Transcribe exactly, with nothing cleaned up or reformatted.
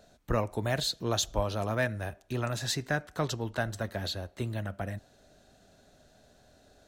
però el comerç les posa a la venda i la necessitat que els voltants de casa tinguen aparent